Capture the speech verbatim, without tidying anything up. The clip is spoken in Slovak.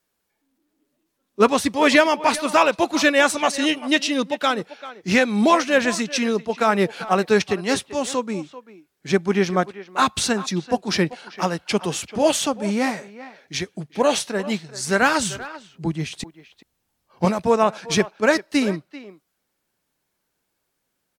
Lebo si povieš, ja mám pastor stále pokušený, ja som asi ne, nečinil pokánie. Je možné, že si činil pokánie, ale to ešte nespôsobí, že budeš mať absenciu pokušení. Ale čo to spôsobí je, že uprostred nich zrazu budeš cítiť. Ona povedala, že predtým